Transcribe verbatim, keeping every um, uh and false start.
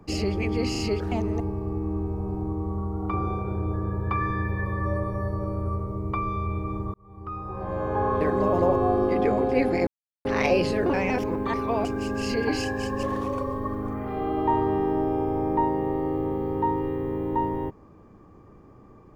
and their Lord, you don't live in eyes or I have